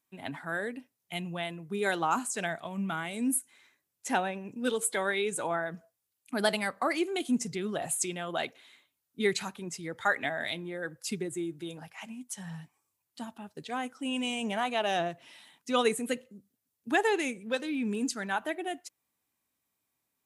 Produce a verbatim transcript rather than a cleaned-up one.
and heard. And when we are lost in our own minds, telling little stories or or letting our, or even making to-do lists, you know, like you're talking to your partner and you're too busy being like, I need to drop off the dry cleaning and I gotta do all these things. Like whether they, whether you mean to or not, they're going to